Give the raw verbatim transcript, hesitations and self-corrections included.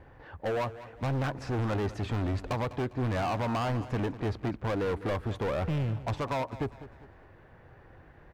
over, hvor lang tid hun har læst til journalist, og hvor dygtig hun er, og hvor meget hendes talent bliver spildt på at lave fluff-historier. Mm. Og så går det...